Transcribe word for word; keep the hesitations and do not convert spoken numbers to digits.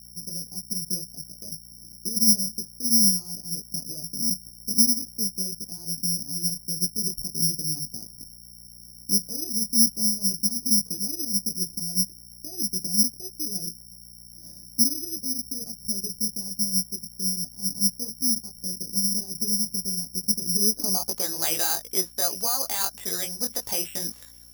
is that it often feels effortless, even when it's extremely hard and it's not working, but music still flows it out of me unless there's a bigger problem within myself. With all of the things going on with My Chemical Romance at the time, fans began to speculate. Moving into October two thousand sixteen, an unfortunate update, but one that I do have to bring up because it will come up again later, is that while out touring with the Patience,